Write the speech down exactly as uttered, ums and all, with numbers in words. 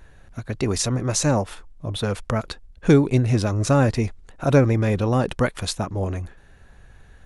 "I could do with something myself," observed Pratt, who, in his anxiety, had only made a light breakfast that morning.